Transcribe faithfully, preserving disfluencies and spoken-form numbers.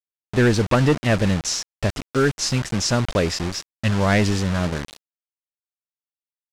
There is abundant evidence that the earth sinks in some places and rises in others.